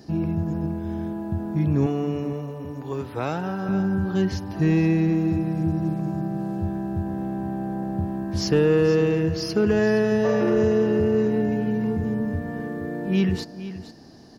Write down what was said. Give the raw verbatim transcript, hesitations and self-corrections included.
Une ombre va rester. C'est soleil, il